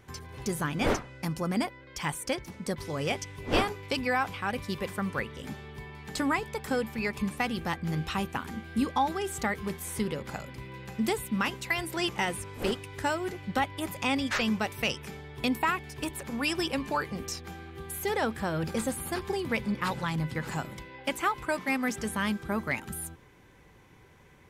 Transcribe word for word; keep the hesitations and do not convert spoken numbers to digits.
Design it, implement it, test it, deploy it, and figure out how to keep it from breaking. To write the code for your confetti button in Python, you always start with pseudocode. This might translate as fake code, but it's anything but fake. In fact, it's really important. Pseudocode is a simply written outline of your code. It's how programmers design programs.